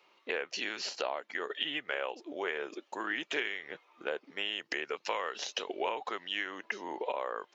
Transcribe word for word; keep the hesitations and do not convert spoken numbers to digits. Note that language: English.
If you start your emails with greeting, let me be the first to welcome you to our